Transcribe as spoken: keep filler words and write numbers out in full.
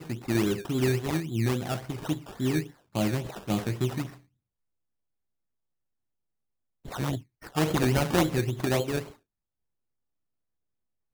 c'est que tous les gens, ou même apprécient de tuer, par exemple, c'est un sacrifice. Oui, je crois qu'il a une impact avec leur gosse.